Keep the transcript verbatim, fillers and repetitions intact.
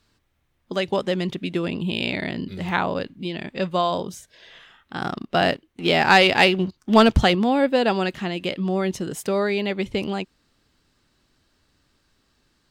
like what they're meant to be doing here and mm. how it, you know, evolves. Um, but yeah, I, I want to play more of it. I want to kind of get more into the story and everything like